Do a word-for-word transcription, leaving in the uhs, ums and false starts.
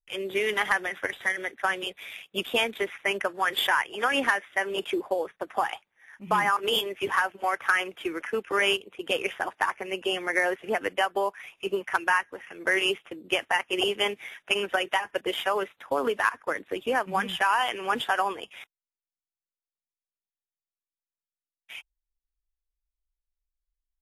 in June I had my first tournament, so I mean, you can't just think of one shot. You know you have seventy-two holes to play. Mm-hmm. By all means, you have more time to recuperate, to get yourself back in the game. Regardless if you have a double, you can come back with some birdies to get back at even, things like that. But the show is totally backwards. Like, you have mm-hmm. one shot and one shot only.